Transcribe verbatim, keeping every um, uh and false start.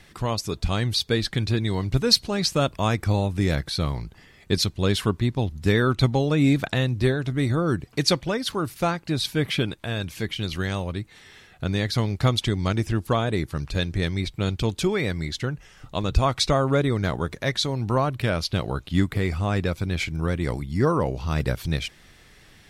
across the time-space continuum to this place that I call the X-Zone. It's a place where people dare to believe and dare to be heard. It's a place where fact is fiction and fiction is reality. And the X-Zone comes to Monday through Friday from ten p.m. Eastern until two a.m. Eastern on the Talkstar Radio Network, X-Zone Broadcast Network, U K High Definition Radio, Euro High Definition.